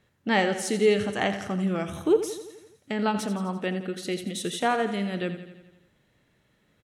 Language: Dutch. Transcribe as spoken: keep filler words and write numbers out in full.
Nou ja, dat studeren gaat eigenlijk gewoon heel erg goed. En langzamerhand ben ik ook steeds meer sociale dingen er